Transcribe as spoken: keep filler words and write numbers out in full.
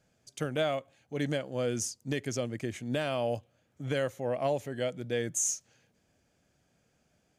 It turned out what he meant was Nick is on vacation now, therefore I'll figure out the dates.